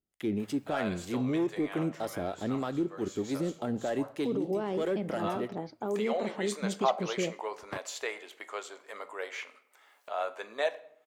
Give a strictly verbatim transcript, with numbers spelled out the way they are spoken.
केणीची काणी जी मूळ कोकणीत आसा आणि मागीर पुर्तुगीजीन अणकारीत केल्ली ती परत translate. The only reason there's population growth in that state is because of immigration. Uh, the net